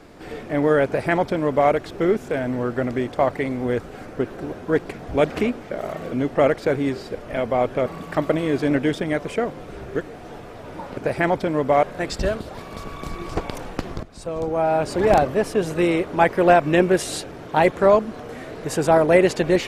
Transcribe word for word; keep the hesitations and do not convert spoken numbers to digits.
And we're at the Hamilton Robotics booth, and we're going to be talking with Rick, Rick Ludke, uh, the new products that he's about uh, company is introducing at the show. Rick? At the Hamilton Robotics. Thanks, Tim. So, uh, so yeah, this is the Microlab Nimbus iProbe. This is our latest edition.